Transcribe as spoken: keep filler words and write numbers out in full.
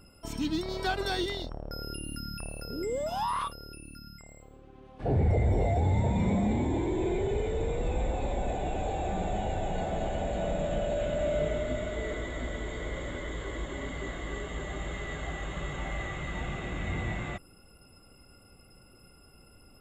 塵になるがいい。